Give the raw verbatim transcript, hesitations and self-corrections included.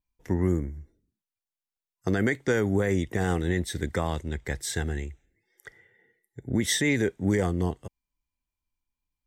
broom, and they make their way down and into the Garden of Gethsemane, we see that we are not